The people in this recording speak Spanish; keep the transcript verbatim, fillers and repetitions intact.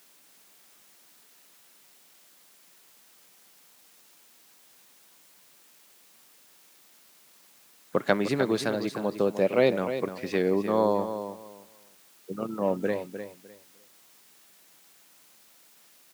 Porque a mí sí me gustan así como todoterreno, porque se ve uno, uno nombre.